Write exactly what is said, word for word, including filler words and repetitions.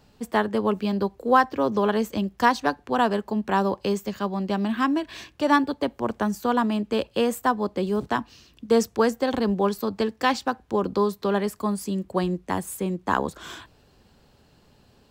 estar devolviendo cuatro dólares en cashback por haber comprado este jabón de Arm and Hammer, quedándote por tan solamente esta botellota después del reembolso del cashback por dos dólares con cincuenta centavos.